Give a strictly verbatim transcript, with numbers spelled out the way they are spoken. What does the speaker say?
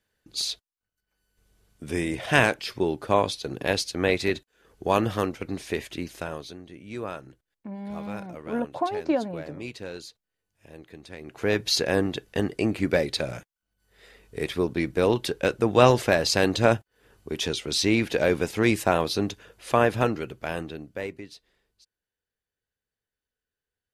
The hatch will cost an estimated one hundred fifty thousand yuan, cover around ten square meters, and contain cribs and an incubator. It will be built at the Welfare Center, which has received over three thousand five hundred abandoned babies